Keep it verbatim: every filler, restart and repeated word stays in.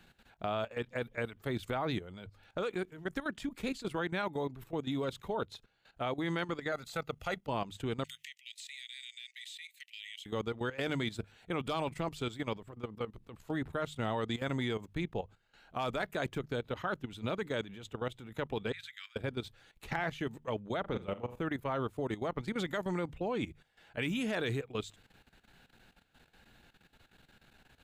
uh, at, at, at face value. And uh, there are two cases right now going before the U S courts. Uh, we remember the guy that sent the pipe bombs to a number of people at C N N and N B C a couple of years ago that were enemies. You know, Donald Trump says, you know, the, the, the free press now are the enemy of the people. Uh, that guy took that to heart. There was another guy that just arrested a couple of days ago that had this cache of, of weapons, about thirty-five or forty weapons. He was a government employee, and he had a hit list